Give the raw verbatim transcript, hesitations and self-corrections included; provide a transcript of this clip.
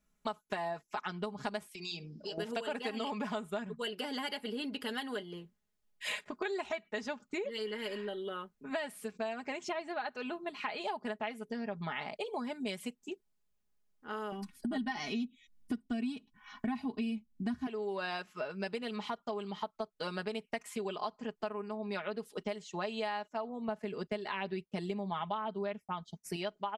في في عندهم خمس سنين يبقى هو وافتكرت الجهل انهم بيهزروا. هو الجهل هدف الهند كمان ولا ايه؟ في كل حتة شفتي. لا اله الا الله. بس فما كانتش عايزة بقى تقول لهم الحقيقة، وكانت عايزة تهرب معاه. المهم يا ستي، اه فضل بقى ايه في الطريق، راحوا ايه دخلوا آه، ف- ما بين المحطة والمحطة، ما بين التاكسي والقطر، اضطروا انهم يقعدوا في اوتيل شوية. فهم في الاوتيل قعدوا يتكلموا مع بعض ويعرفوا عن شخصيات بعض.